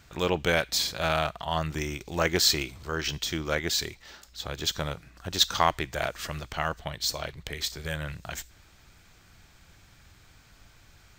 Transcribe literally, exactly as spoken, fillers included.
a little bit uh, on the legacy, version two legacy. So I just gonna I just copied that from the PowerPoint slide and pasted it in, and I've